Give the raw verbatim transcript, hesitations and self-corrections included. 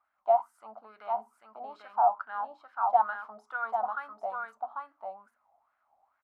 Guests including Guests including Venetia Falconer, Venetia Falconer, Gemma from Stories, Gemma Behind, from Things, Stories Behind Things,